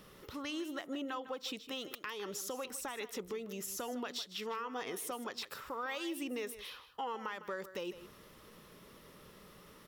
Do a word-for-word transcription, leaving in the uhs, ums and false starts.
Please let me know what you think. I am so excited to bring you so much drama and so much craziness on my birthday.